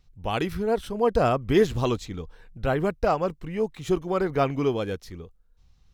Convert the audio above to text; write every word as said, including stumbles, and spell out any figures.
বাড়ি ফেরার সময়টা বেশ ভালো ছিল। ড্রাইভারটা আমার প্রিয় কিশোর কুমারের গানগুলো বাজাচ্ছিল।